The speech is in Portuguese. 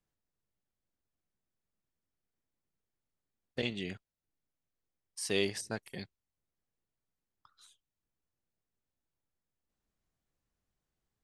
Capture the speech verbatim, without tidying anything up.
Entendi. Sei, saquei.